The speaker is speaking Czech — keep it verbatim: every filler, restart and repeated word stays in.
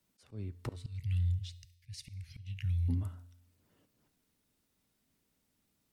svoji pozornost ke svým chodidlům.